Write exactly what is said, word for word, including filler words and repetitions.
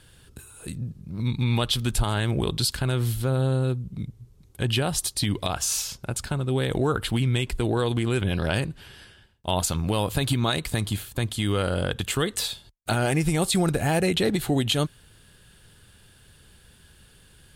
much of the time we'll just kind of uh, adjust to us. That's kind of the way it works. We make the world we live in, right? Awesome. Well, thank you, Mike. Thank you, thank you, uh, Detroit. Uh, anything else you wanted to add, A J, before we jump?